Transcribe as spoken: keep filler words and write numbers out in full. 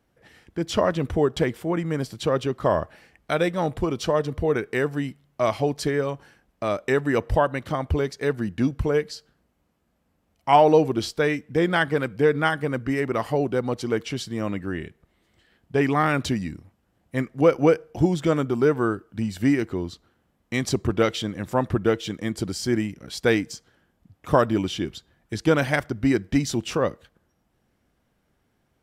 The charging port take forty minutes to charge your car. Are they going to put a charging port at every uh, hotel, uh, every apartment complex, every duplex, all over the state? They're not going to, they're not going to be able to hold that much electricity on the grid. They lying to you. And what, what, who's going to deliver these vehicles into production and from production into the city or states, car dealerships? It's going to have to be a diesel truck.